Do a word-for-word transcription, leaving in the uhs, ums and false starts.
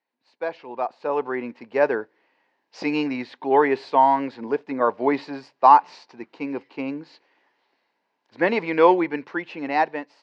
special about celebrating together, singing these glorious songs and lifting our voices, thoughts to the King of Kings. As many of you know, we've been preaching an Advent